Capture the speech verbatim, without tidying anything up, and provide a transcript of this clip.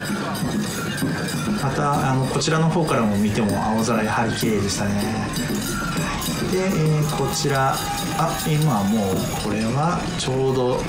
またあのこちらの方からも見ても青空やはり綺麗でしたね。で、えー、こちらあ今もうこれはちょうど